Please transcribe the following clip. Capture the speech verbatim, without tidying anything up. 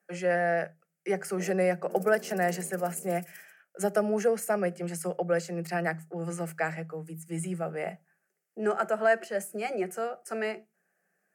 že jak jsou ženy jako oblečené, že se vlastně za to můžou sami tím, že jsou oblečeny třeba nějak v uvozovkách jako víc vyzývavě. No a tohle je přesně něco, co mi